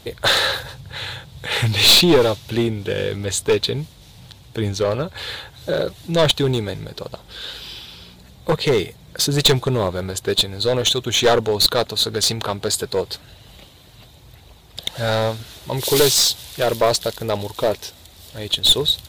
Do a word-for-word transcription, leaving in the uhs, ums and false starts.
deși era plin de mesteceni prin zonă, nu a știut nimeni metoda. Ok, să zicem că nu avem mesteceni în zonă și totuși iarbă uscată o să găsim cam peste tot. Am cules iarba asta când am urcat aici în sus